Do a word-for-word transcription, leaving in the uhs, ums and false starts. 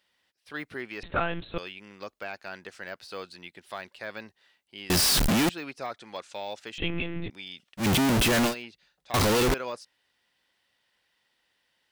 three previous times, so you can look back on different episodes and you can find Kevin. He's usually we talk to him about fall fishing, and we, we do generally talk a little bit about